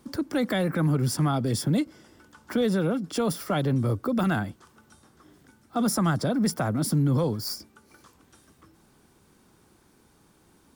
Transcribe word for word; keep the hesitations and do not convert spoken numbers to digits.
थुप्रै कार्यक्रमहरू समावेश हुने ट्रेजरर जोस फ्राइडेनबर्गको भनाइ। अब समाचार विस्तारमा सुन्नुहोस्।